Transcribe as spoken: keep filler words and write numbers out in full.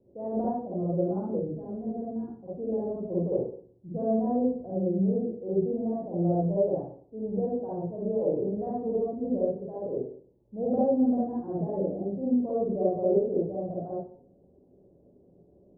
ત્યારબાદ સમગ્ર મામલે જામનગરના અકીલાનો ફોટો જર્નાલિસ્ટ અને ન્યૂઝ એટીનના સંવાદદાતા કિંજલ કાસડિયાએ ઊંડાણપૂર્વકની દ્રષ્ટિ સાથે મોબાઈલ નંબરના આધારે અંતિમ કોલ જ્યાં કરે છે ત્યાં તપાસ